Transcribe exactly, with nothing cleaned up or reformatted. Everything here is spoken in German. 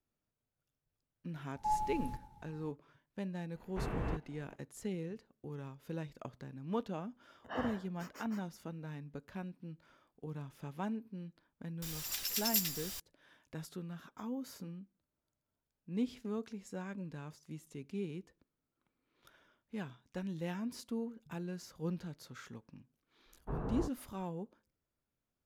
'n hartes Ding. Also, wenn deine Großmutter dir erzählt oder vielleicht auch deine Mutter oder jemand anders von deinen Bekannten oder Verwandten, wenn du noch klein bist, dass du nach außen nicht wirklich sagen darfst, wie's dir geht, ja, dann lernst du, alles runterzuschlucken. Und diese Frau